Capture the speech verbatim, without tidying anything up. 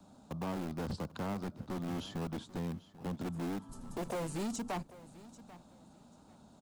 trabalhos desta casa que todos os senhores têm contribuído. O convite para